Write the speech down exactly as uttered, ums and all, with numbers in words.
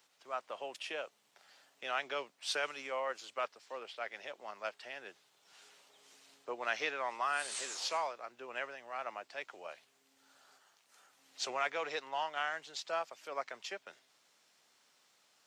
throughout the whole chip. You know, I can go seventy yards is about the furthest I can hit one left-handed. But when I hit it on line and hit it solid, I'm doing everything right on my takeaway. So when I go to hitting long irons and stuff, I feel like I'm chipping.